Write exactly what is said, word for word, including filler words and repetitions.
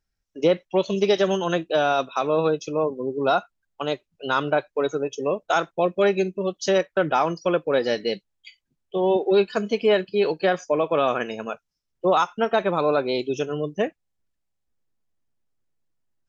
যে প্রথম দিকে যেমন অনেক আহ, ভালো হয়েছিল গরুগুলা, অনেক নাম ডাক করে ফেলেছিল, তারপর পরে কিন্তু হচ্ছে একটা ডাউনফলে পড়ে যায় দেব। তো ওইখান থেকে আর কি ওকে আর ফলো করা হয়নি আমার। তো আপনার কাকে ভালো লাগে এই দুজনের মধ্যে?